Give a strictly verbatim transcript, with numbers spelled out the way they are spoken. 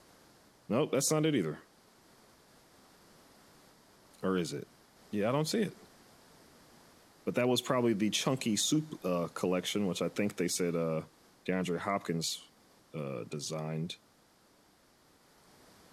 Nope, that's not it either. Or is it? Yeah, I don't see it. But that was probably the Chunky Soup uh, collection, which I think they said uh, DeAndre Hopkins uh, designed.